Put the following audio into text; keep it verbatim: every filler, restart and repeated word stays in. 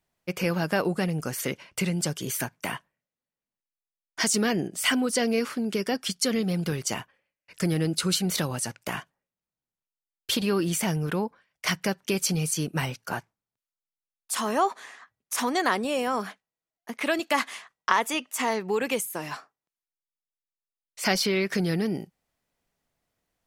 대화가 오가는 것을 들은 적이 있었다. 하지만 사무장의 훈계가 귓전을 맴돌자 그녀는 조심스러워졌다. 필요 이상으로 가깝게 지내지 말 것. 저요? 저는 아니에요. 그러니까 아직 잘 모르겠어요. 사실 그녀는